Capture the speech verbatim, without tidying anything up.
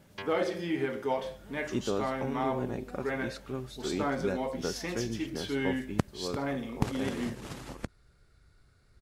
Those of you who have got natural stone, marble, granite, or stones that might be sensitive to staining, you